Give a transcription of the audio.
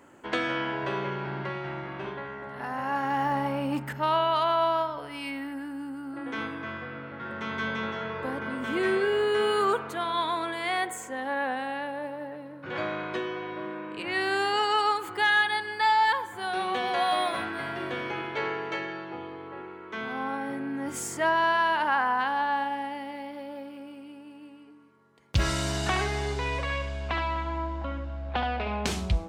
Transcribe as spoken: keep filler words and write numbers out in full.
I call you, but you don't answer. You've got another woman on the side.